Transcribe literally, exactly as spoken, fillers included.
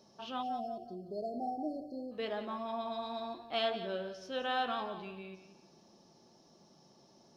Tout bêlement, tout bêlement, elle sera rendue.